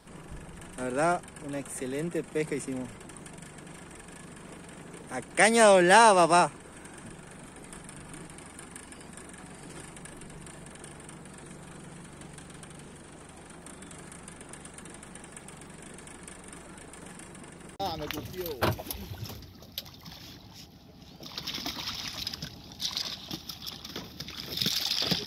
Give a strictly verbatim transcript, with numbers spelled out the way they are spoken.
La verdad, una excelente pesca hicimos. A caña doblada, papá. Ah, me cogió.